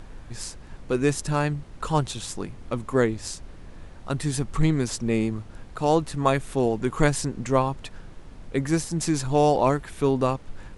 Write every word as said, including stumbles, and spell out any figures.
but this time consciously of grace. Unto supremest name, called to my full, the crescent dropped, existence's whole arc filled up,